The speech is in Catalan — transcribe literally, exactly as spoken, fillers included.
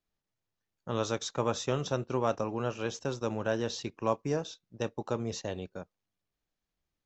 En les excavacions s'han trobat algunes restes de muralles ciclòpies d'època micènica.